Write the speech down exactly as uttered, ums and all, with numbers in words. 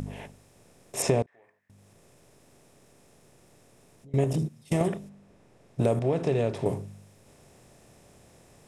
C'est à... Il m'a dit, tiens, la boîte, elle est à toi.